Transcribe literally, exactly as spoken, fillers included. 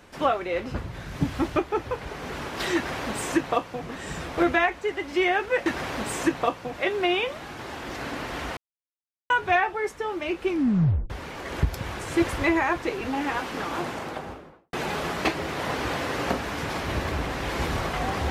Exploded. So, we're back to the gym. So, in Maine, not bad, we're still making six and a half to eight and a half knots.